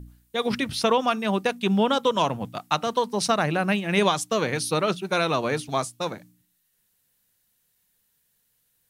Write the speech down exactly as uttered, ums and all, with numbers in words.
या गोष्टी सर्वमान्य होत्या, किंबहुना तो नॉर्म होता. आता तो तसा राहिला नाही आणि हे वास्तव आहे, हे सरळ स्वीकारायला हवं, हे वास्तव आहे.